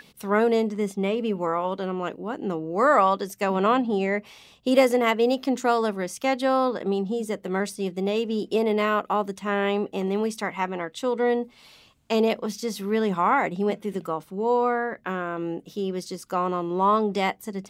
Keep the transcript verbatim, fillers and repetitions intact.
thrown into this Navy world, and I'm like, what in the world is going on here? He doesn't have any control over his schedule. I mean, he's at the mercy of the Navy, in and out all the time, and then we start having our children, and it was just really hard. He went through the Gulf War. Um, he was just gone on long debts at a